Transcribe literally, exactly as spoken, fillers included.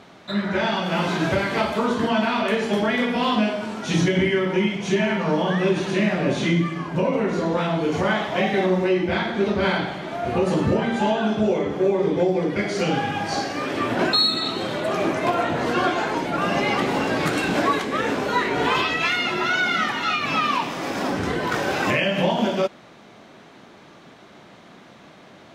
Down, now she's back up. First one out is Lorena Bauman. She's going to be your lead jammer on this jam as she motors around the track, making her way back to the back. Put some points on the board for the Roller Vixens.